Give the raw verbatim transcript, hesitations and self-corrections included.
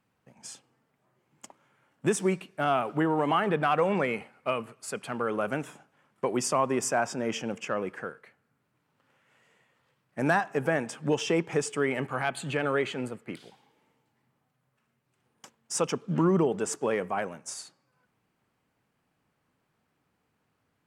things. This week, uh, we were reminded not only of September eleventh, but we saw the assassination of Charlie Kirk. And that event will shape history and perhaps generations of people. Such a brutal display of violence.